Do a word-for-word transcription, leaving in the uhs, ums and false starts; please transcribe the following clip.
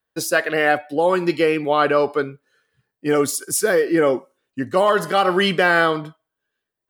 the second half, blowing the game wide open. You know, say, you know, your guard's got to rebound.